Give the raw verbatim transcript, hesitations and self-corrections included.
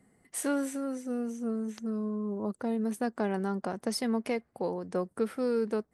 そうそうそうそうそう。わかります。だからなんか私も結構ドッグフード